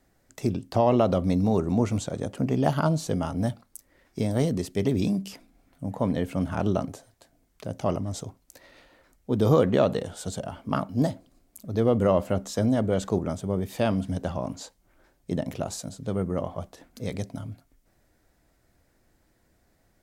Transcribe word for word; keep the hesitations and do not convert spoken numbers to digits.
tilltalad av min mormor som sa att jag tror det är Hansemanne i en redespelevink. Hon kom ner från Halland, där talar man så. Och då hörde jag det, så sa jag, Manne. Och det var bra för att sen när jag började skolan så var vi fem som hette Hans i den klassen. Så det var bra att ha ett eget namn.